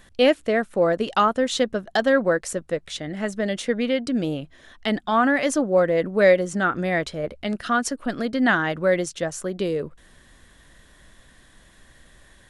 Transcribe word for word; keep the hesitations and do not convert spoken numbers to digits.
If, therefore, the authorship of other works of fiction has been attributed to me, an honor is awarded where it is not merited, and consequently denied where it is justly due.